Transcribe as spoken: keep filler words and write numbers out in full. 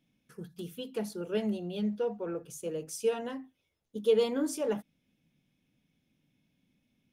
justifica su rendimiento por lo que selecciona y que denuncia la